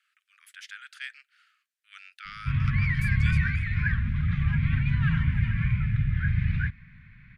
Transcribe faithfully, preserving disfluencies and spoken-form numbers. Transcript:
und auf der Stelle treten. Und da